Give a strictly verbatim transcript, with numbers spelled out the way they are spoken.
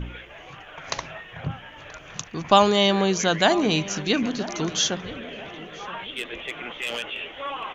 Выполняемые задания, и тебе будет лучше.